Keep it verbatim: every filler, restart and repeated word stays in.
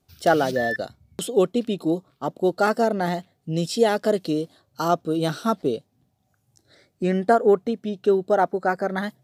चला जाएगा। उस ओ टी पी को आपको क्या करना है, नीचे आकर के आप यहाँ पे इंटर ओ टी पी के ऊपर आपको क्या करना है,